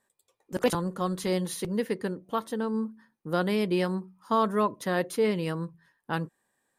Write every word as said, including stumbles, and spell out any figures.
The craton contains significant platinum, vanadium, hard rock titanium, and